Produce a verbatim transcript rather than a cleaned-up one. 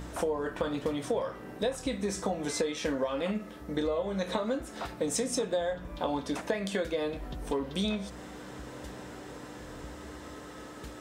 for twenty twenty-four? Let's keep this conversation running below in the comments, and since you're there, I want to thank you again for being